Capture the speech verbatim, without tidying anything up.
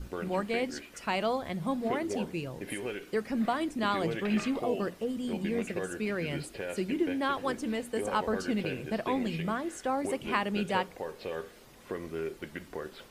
mortgage, title, and home warranty fields. Their combined knowledge brings you over eighty years of experience, so you do not want to miss this opportunity that only my stars academy dot com. From the, the good parts.